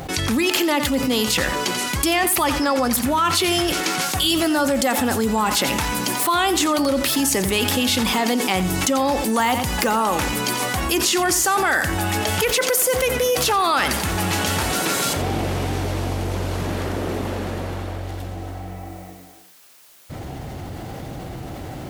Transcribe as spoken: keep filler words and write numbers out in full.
Reconnect with nature. Dance like no one's watching, even though they're definitely watching. Find your little piece of vacation heaven and don't let go. It's your summer. Get your Pacific Beach on.